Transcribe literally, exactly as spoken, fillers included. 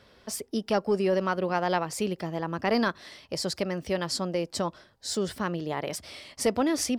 y que acudió de madrugada a la Basílica de la Macarena. Esos que menciona son, de hecho, sus familiares. Se pone así